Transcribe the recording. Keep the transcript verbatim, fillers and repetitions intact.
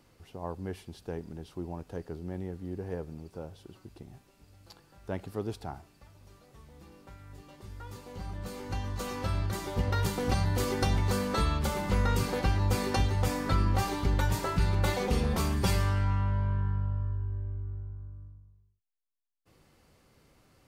So our mission statement is we want to take as many of you to heaven with us as we can. Thank you for this time.